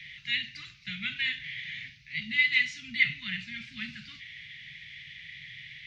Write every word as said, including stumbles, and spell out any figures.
Det är toppen, men det, det är det som det året som jag får inte toppen.